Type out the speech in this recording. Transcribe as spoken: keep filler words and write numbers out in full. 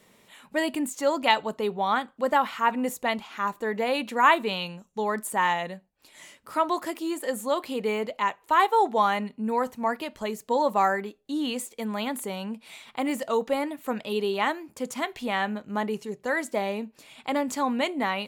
where they can still get what they want without having to spend half their day driving, Lord said. Crumbl Cookies is located at five oh one North Marketplace Boulevard East in Lansing and is open from eight a.m. to ten p.m. Monday through Thursday and until midnight